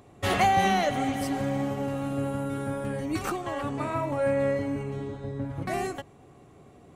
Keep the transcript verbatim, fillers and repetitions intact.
Every time you come around my way.